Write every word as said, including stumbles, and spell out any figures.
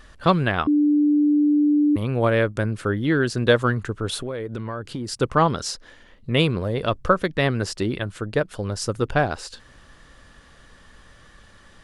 Come now. What I have been for years endeavoring to persuade the Marquise to promise, namely, a perfect amnesty and forgetfulness of the past.